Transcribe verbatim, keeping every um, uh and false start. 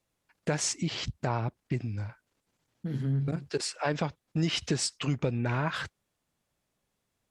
dass ich da bin. Mhm. Das einfach nicht das drüber nachdenken,